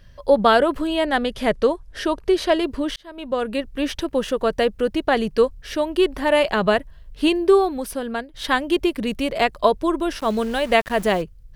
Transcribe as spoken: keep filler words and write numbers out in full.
ও বারো ভূঁইয়া নামে খ্যাত শক্তিশালী ভূস্বামীবর্গের পৃষ্ঠপোষকতায় প্রতিপালিত সঙ্গীত ধারায় আবার হিন্দু ও মুসলমান সাঙ্গীতিক রীতির এক অপূর্ব সমন্বয় দেখা যায়।